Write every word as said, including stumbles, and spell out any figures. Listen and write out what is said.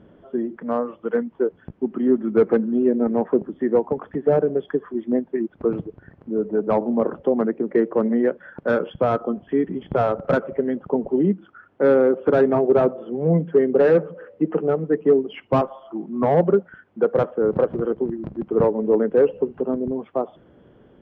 e que nós, durante o período da pandemia, não, não foi possível concretizar, mas que, felizmente, e depois de, de, de alguma retoma daquilo que é a economia, uh, está a acontecer e está praticamente concluído. Uh, será inaugurado muito em breve e tornamos aquele espaço nobre da Praça, Praça da República de Pedrógão do Alentejo, tornando num espaço